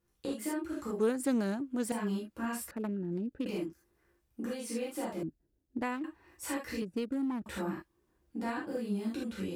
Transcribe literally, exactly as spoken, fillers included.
एग्जामफोरखौबो जोङो मोजाङै पास खालामनानै फैदों, ग्रेजुवेट जादों, दा साख्रि जेबो मावथ'आ, दा ओरैनो दंथ'यो।